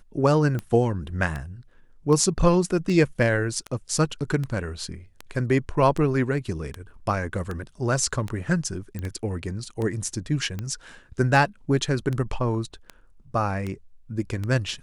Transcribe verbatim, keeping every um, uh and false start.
well-informed man will suppose that the affairs of such a confederacy can be properly regulated by a government less comprehensive in its organs or institutions than that which has been proposed by the convention.